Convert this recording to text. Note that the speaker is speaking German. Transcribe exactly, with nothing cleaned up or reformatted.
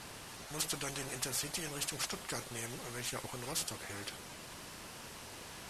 Musste dann den Intercity in Richtung Stuttgart nehmen, welcher auch in Rostock hält.